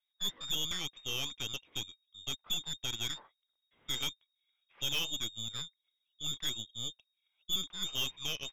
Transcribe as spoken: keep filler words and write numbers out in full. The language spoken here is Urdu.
اس جامع اقسام کا مقصد بچوں کی پرورش، صحت، فلاح و بہبود، ان کے حقوق، ان کی حاصلہ